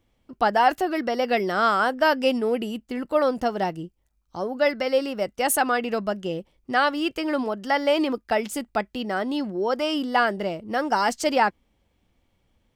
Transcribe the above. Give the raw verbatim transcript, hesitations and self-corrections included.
ಪದಾರ್ಥಗಳ್ ಬೆಲೆಗಳ್ನ ಆಗಾಗ್ಗೆ ನೋಡಿ ತಿಳ್ಕೊಳೋಂಥವ್ರಾಗಿ, ಅವ್ಗಳ್ ಬೆಲೆಲಿ ವ್ಯತ್ಯಾಸ ಮಾಡಿರೋ ಬಗ್ಗೆ ನಾವ್ ಈ ತಿಂಗ್ಳು ಮೊದ್ಲಲ್ಲೇ ನಿಮ್ಗ್ ಕಳ್ಸಿದ್ ಪಟ್ಟಿನ ನೀವ್ ಓದೇ ಇಲ್ಲ ಅಂದ್ರೆ ನಂಗ್ ಆಶ್ಚರ್ಯ ಆಗ್ತಿದೆ.